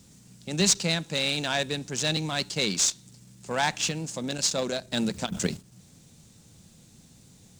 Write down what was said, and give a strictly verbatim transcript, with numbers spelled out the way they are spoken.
In this campaign, I have been presenting my case for action for Minnesota and the country.